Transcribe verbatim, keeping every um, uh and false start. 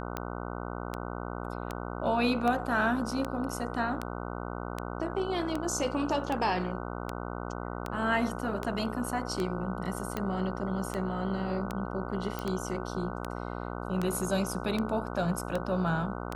Oi, boa tarde, como que você tá? Tá bem, Ana, e você? Como tá o trabalho? Ai, tô, tá bem cansativo. Essa semana eu tô numa semana um pouco difícil aqui. Tem decisões super importantes pra tomar.